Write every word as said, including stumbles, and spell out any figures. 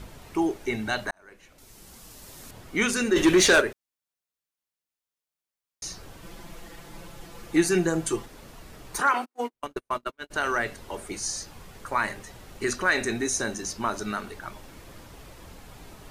to in that direction. Using the judiciary, using them to trample on the fundamental right of his client. His client in this sense is Mazi Nnamdi Kanu.